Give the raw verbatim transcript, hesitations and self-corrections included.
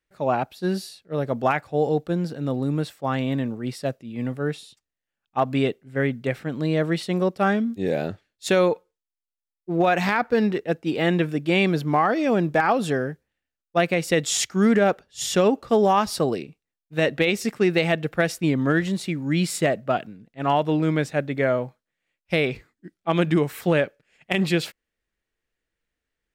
collapses or like a black hole opens and the Lumas fly in and reset the universe, albeit very differently every single time. Yeah. So what happened at the end of the game is Mario and Bowser, like I said, screwed up so colossally that basically they had to press the emergency reset button and all the Lumas had to go, hey, I'm going to do a flip and just